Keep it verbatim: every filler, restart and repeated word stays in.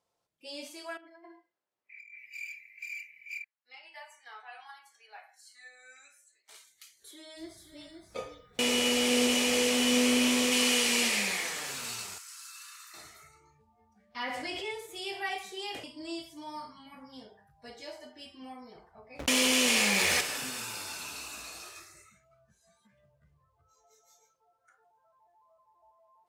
Can you see what I'm doing? Maybe that's enough. I don't want it to be like too sweet. Too sweet. As we can see right here, it needs more, more milk, but just a bit more milk, okay?